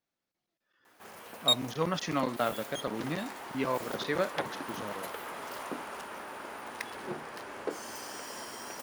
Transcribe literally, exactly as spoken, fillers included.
Al Museu Nacional d'Art de Catalunya hi ha obra seva exposada.